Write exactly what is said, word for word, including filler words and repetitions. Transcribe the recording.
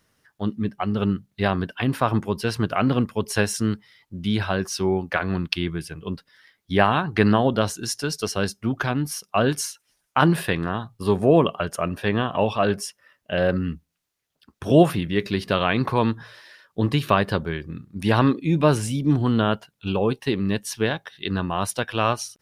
und mit anderen, ja, mit einfachen Prozessen, mit anderen Prozessen, die halt so gang und gäbe sind. Und ja, genau das ist es. Das heißt, du kannst als Anfänger, sowohl als Anfänger, auch als ähm, Profi wirklich da reinkommen und dich weiterbilden. Wir haben über siebenhundert Leute im Netzwerk in der Masterclass